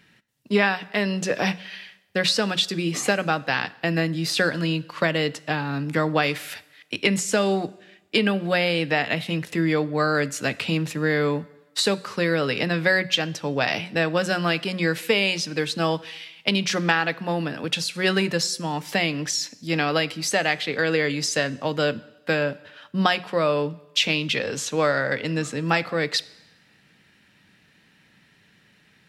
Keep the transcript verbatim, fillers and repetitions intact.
Yeah, and uh, there's so much to be said about that. And then you certainly credit um, your wife in so in a way that I think through your words that came through so clearly in a very gentle way. That wasn't like in your face, but there's no any dramatic moment, which is really the small things. You know, like you said actually earlier, you said all the the micro changes or in this micro exp-